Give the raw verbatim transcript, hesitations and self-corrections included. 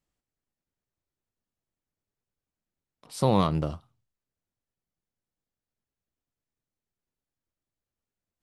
そうなんだ。